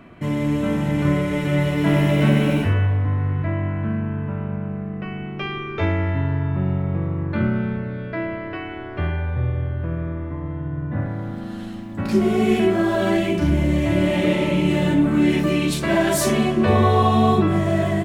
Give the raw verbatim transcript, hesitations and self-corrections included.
Day by day, and with each passing moment.